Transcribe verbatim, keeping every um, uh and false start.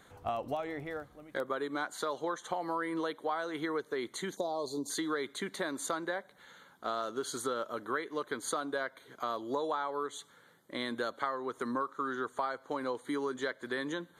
Uh, while you're here, let me... Hey everybody, Matt Sell, Horst Hall Marine, Lake Wylie, here with a two thousand Sea Ray two ten sun deck. Uh, this is a, a great looking sun deck, uh, low hours, and uh, powered with the Mercruiser five point oh fuel injected engine.